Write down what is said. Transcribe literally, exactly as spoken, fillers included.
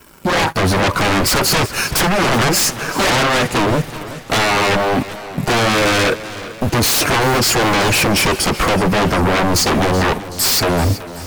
Yeah. Those are all kind of, so, so to be honest, I reckon um, the the strongest relationships are probably the ones that you're not seeing.